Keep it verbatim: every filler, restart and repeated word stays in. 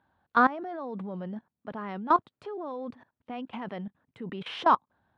I am an old woman, but I am not too old, thank heaven, to be shocked